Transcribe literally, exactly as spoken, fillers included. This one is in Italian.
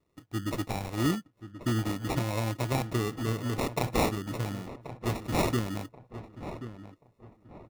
pubblicitari, quindi diciamo avevamo pagato le, le spese, diciamo, la spedizione,